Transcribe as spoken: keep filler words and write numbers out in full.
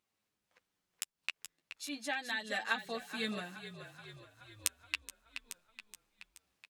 Tsi dzana le afɔfie me.